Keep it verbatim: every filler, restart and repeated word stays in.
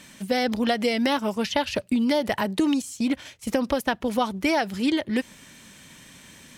Weber ou l'A D M R recherchent une aide à domicile. C'est un poste à pourvoir dès avril. Le